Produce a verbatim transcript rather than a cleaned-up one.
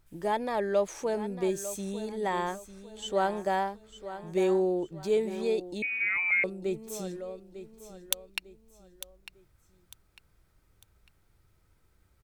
Gana lofwem besila swanga beo janvier beti.